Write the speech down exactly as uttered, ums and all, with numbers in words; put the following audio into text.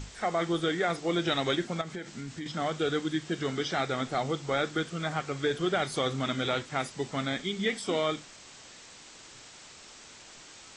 خبرگزاری از قول جناب عالی خوندم که پیشنهاد داده بودید که جنبش عدم تعهد باید بتونه حق وتو در سازمان ملل کسب بکنه. این یک سوال.